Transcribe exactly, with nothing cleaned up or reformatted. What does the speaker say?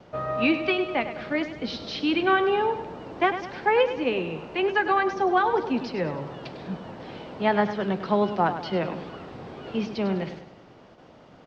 You think that Chris is cheating on you? That's crazy. Things are going so well with you two. Yeah, that's what Nicole thought too. He's doing this